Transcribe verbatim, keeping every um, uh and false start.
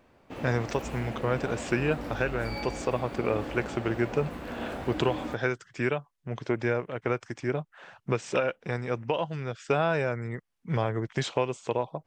يعني البطاطس من المكونات الأساسية، فحلو يعني البطاطس الصراحة بتبقى فليكسبل جدا، وتروح في حتت كتيرة، ممكن توديها بأكلات كتيرة. بس آه، يعني أطباقهم نفسها يعني ما عجبتنيش خالص صراحة.